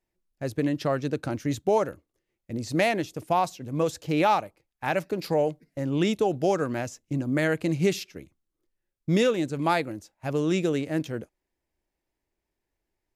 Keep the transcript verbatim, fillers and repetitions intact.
has been in charge of the country's border. And he's managed to foster the most chaotic, out of control, and lethal border mess in American history. Millions of migrants have illegally entered